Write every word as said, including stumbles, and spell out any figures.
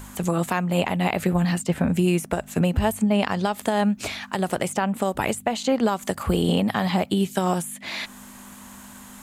the royal family. I know everyone has different views, but for me personally, I love them. I love what they stand for, but I especially love the Queen and her ethos.